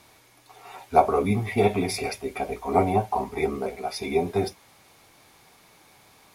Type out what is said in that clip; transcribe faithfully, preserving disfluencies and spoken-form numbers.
La provincia eclesiástica de Colonia comprende las siguientes